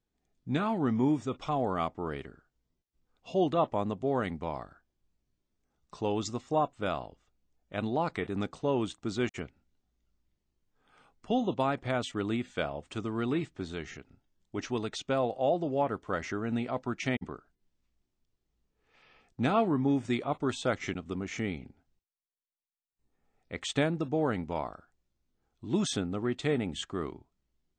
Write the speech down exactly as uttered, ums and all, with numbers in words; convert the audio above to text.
Now remove the power operator. Hold up on the boring bar. Close the flop valve and lock it in the closed position. Pull the bypass relief valve to the relief position, which will expel all the water pressure in the upper chamber. Now remove the upper section of the machine. Extend the boring bar. Loosen the retaining screw